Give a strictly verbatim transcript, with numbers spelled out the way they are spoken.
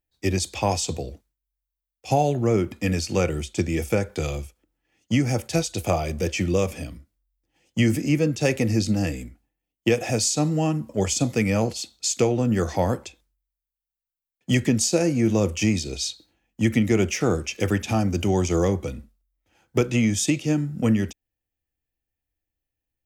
It is possible. Paul wrote in his letters to the effect of, "You have testified that you love him. You've even taken his name, yet has someone or something else stolen your heart?" You can say you love Jesus. You can go to church every time the doors are open. But do you seek him when you're